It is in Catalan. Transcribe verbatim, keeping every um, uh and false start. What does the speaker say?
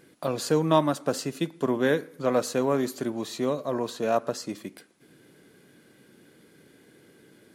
El seu nom específic prové de la seua distribució a l'Oceà Pacífic.